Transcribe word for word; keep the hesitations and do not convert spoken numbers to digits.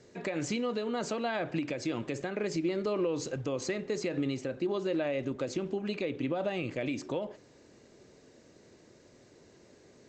Cansino de una sola aplicación que están recibiendo los docentes y administrativos de la educación pública y privada en Jalisco